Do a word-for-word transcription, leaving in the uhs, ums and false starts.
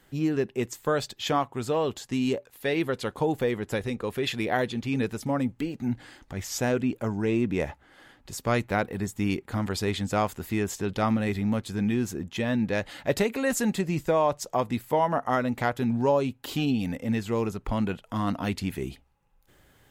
yielded its first shock result. The favourites, or co-favourites I think officially, Argentina this morning beaten by Saudi Arabia. Despite that, it is the conversations off the field still dominating much of the news agenda. Uh, take a listen to the thoughts of the former Ireland captain Roy Keane in his role as a pundit on I T V.